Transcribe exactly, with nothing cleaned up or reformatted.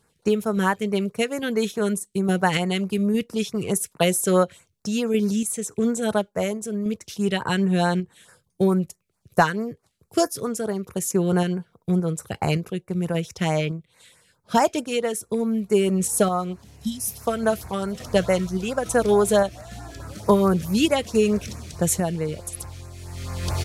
dem Format, in dem Kevin und ich uns immer bei einem gemütlichen Espresso die Releases unserer Bands und Mitglieder anhören und dann kurz unsere Impressionen und unsere Eindrücke mit euch teilen. Heute geht es um den Song Post von der Front der Band Leberzirrhose und wie der klingt, das hören wir jetzt.